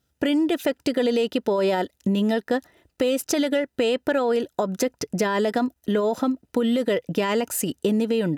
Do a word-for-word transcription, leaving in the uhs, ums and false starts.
Print ഇഫക്റ്റുകളിലേക്ക് പോയാൽ നിങ്ങൾക്ക് പേസ്റ്റലുകൾ paper oil object ജാലകം ലോഹം പുല്ലുകൾ ഗാലക്സി എന്നിവയുണ്ട്.